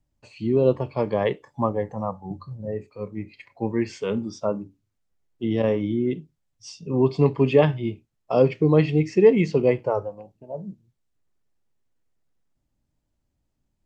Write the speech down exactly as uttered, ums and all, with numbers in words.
fio, ela tá com a gaita, com uma gaita na boca, né? E ficava meio que, tipo, conversando, sabe? E aí o outro não podia rir. Aí eu, tipo, imaginei que seria isso, a gaitada, mas não tem nada a ver.